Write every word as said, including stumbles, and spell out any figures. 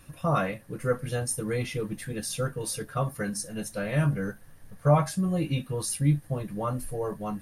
Pi, which represents the ratio between a circle's circumference and its diameter, approximately equals three point one four one